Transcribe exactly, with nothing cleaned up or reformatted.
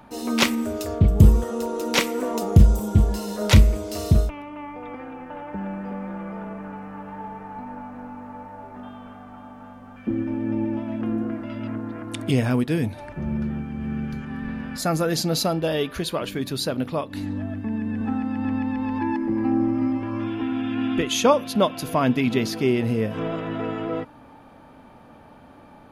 Yeah, how we doing? Sounds like this on a Sunday. Chris Welch through till seven o'clock. Bit shocked not to find D J Ski in here.